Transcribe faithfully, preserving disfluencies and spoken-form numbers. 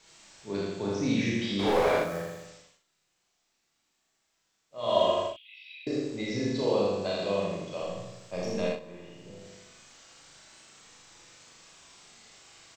我我自己去 P 完的。哦，你是做男装女装还是男女？